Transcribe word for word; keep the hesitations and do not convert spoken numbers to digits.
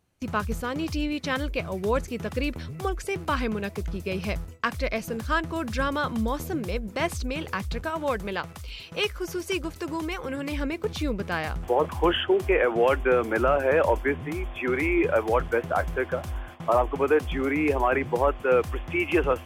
Pakistani TV channel के awards की तकरीब मुल्क से बाहर मुनक्किद की गई है। एक्टर एहसन खान को ड्रामा मौसम में बेस्ट मेल एक्टर का अवार्ड मिला। एक खुसूसी गुफ्तगू में उन्होंने हमें कुछ यूँ बताया। बहुत खुश हूँ कि अवार्ड मिला है, obviously jury award best actor का, और आपको पता है ज्यूरी हमारी बहुत प्रेस्टीजियस